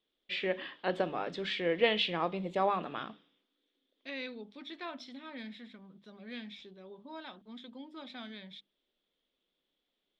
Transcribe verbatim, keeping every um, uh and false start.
是呃怎么就是认识，然后并且交往的吗？哎，我不知道其他人是怎么怎么认识的，我和我老公是工作上认识。